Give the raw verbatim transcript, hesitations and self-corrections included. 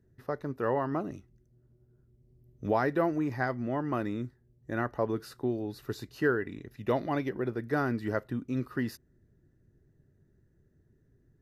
fucking throw our money? Why don't we have more money in our public schools for security? If you don't want to get rid of the guns, you have to increase